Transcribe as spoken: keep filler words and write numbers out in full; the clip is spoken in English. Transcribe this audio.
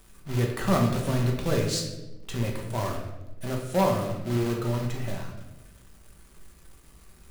we had come to find a place to make a farm, and a farm we were going to have.